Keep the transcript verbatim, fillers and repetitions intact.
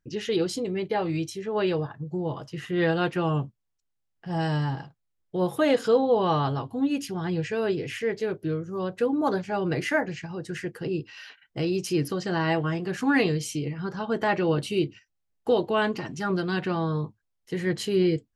就是游戏里面钓鱼，其实我也玩过，就是那种，呃，我会和我老公一起玩，有时候也是，就是比如说周末的时候没事儿的时候，就是可以，呃，一起坐下来玩一个双人游戏，然后他会带着我去过关斩将的那种，就是去。